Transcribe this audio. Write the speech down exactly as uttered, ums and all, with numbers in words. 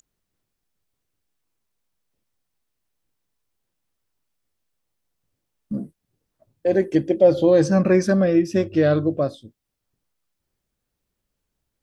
Eric, ¿qué te pasó? Esa risa me dice que algo pasó.